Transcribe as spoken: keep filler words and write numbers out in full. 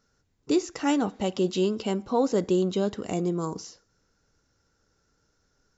This kind of packaging can pose a danger to animals